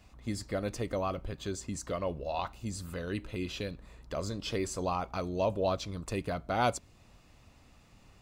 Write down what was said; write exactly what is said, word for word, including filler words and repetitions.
He's going to take a lot of pitches. He's going to walk. He's very patient, doesn't chase a lot. I love watching him take at bats.